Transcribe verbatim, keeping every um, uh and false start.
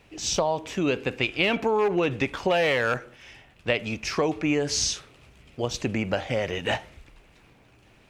saw to it that the emperor would declare that Eutropius was to be beheaded.